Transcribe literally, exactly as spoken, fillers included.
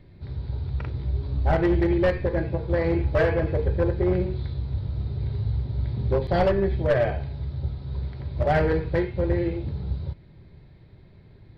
Having been elected and proclaimed President of the Philippines, do solemnly swear that I will faithfully